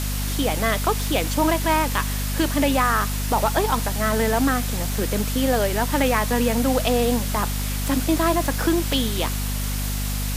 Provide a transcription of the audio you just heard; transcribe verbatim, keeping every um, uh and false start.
เขียนน่ะก็เขียนช่วงแรกๆอ่ะคือภรรยาบอกว่าเอ้ยออกจากงานเลยแล้วมาเขียนหนังสือเต็มที่เลยแล้วภรรยาจะเลี้ยงดูเองแบบจำไม่ได้น่าจะครึ่งปีอ่ะ